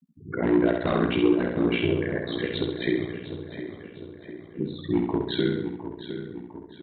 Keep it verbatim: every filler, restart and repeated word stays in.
Going back to our original definition of X, it's a T. It's equal to equal to equal to